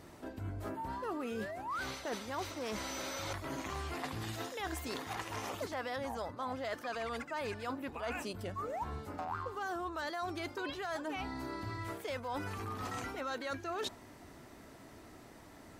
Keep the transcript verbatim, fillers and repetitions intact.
Oui, t'as bien fait. Merci. J'avais raison, manger à travers une paille est bien plus pratique. Waouh, ma langue est toute jaune. C'est bon. Et va bientôt.